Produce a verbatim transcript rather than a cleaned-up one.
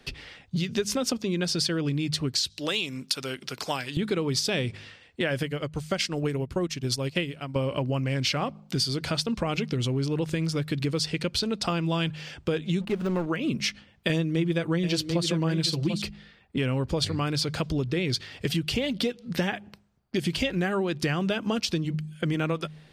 you, that's not something you necessarily need to explain to the, the client. You could always say, yeah, I think a, a professional way to approach it is like, hey, I'm a, a one-man shop. This is a custom project. There's always little things that could give us hiccups in a timeline, but you give them a range, and maybe that range and is plus or minus a week, plus, you know, or plus or minus a couple of days. If you can't get that, if you can't narrow it down that much, then you, I mean, I don't,